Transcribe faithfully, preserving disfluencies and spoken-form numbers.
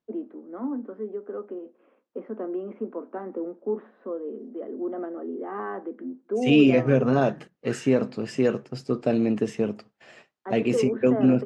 espíritu, ¿no? Entonces yo creo que eso también es importante, un curso de, de alguna manualidad, de Sí, es pintura. verdad, es cierto, es cierto, es totalmente cierto. ¿A Hay ti que te siempre gusta uno